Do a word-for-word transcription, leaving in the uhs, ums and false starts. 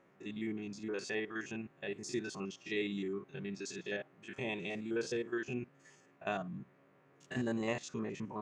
The U means U S A version. Uh, you can see this one's J U. That means this is Japan and U S A version. Um, and then the exclamation point